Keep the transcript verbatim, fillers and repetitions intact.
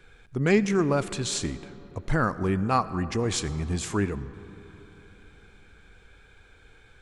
The Major left his seat, apparently not rejoicing in his freedom.